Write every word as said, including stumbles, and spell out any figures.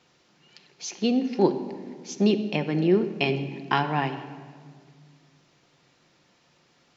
Skinfood, Snip Avenue and Arai